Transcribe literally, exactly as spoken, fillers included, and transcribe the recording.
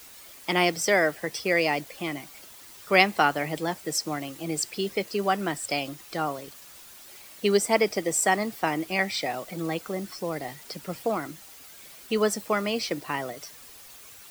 and I observe her teary-eyed panic. Grandfather had left this morning in his P fifty-one Mustang, Dolly. He was headed to the Sun and Fun Air Show in Lakeland, Florida, to perform. He was a formation pilot.